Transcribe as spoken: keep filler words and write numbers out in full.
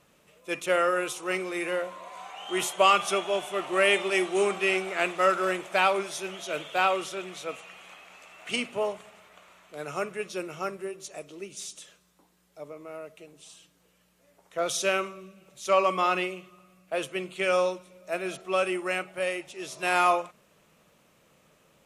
the terrorist ringleader responsible for gravely wounding and murdering thousands and thousands of people and hundreds and hundreds, at least, of Americans. Qasem Soleimani has been killed, and his bloody rampage is now